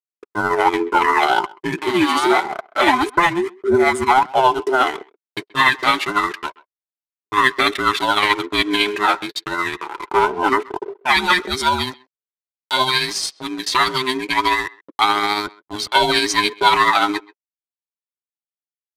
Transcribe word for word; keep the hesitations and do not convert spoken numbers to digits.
You can use that. And it's brand new. It's not all the time. Pay attention. Pay attention so I have a good name drop each story. Oh, wonderful. I like this Ellie. Always, when we start living together, uh, there's always a butter on the